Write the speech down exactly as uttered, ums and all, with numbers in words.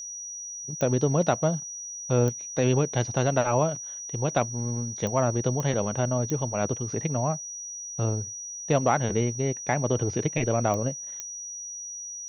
Tại vì tôi mới tập á. ờ, Tại vì mới thời, thời gian đầu á thì mới tập, ừm, chẳng qua là vì tôi muốn thay đổi bản thân thôi chứ không phải là tôi thực sự thích nó. ờ Thế ông đoán thử đi cái cái mà tôi thực sự thích ngay từ ban đầu luôn đấy.